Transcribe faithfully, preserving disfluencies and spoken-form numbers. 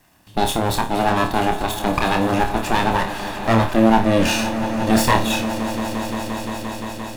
Ja som sa pozrel na to, že proste ukázať môže počúvať, ale ono to urobíš desať